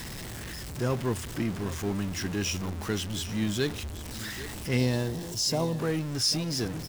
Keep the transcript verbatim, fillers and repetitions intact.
They'll be performing traditional Christmas music and celebrating the season